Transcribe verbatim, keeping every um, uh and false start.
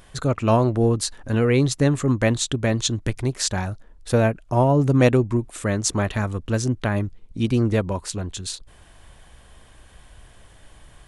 He's got long boards and arranged them from bench to bench in picnic style so that all the Meadowbrook friends might have a pleasant time eating their box lunches.